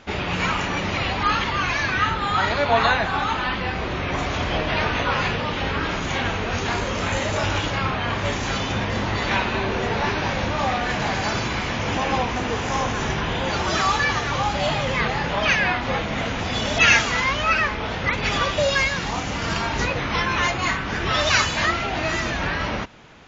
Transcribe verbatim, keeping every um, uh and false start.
ยังไม่หมดเลย